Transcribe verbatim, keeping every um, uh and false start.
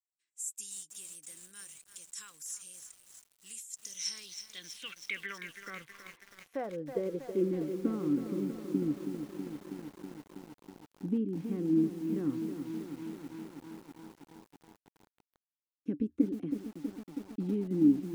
Stiger i den mörke taushed, lyfter höjt den sorte blomster, földer sin barn. Wilhelmsgrav. Kapitel ett. Juni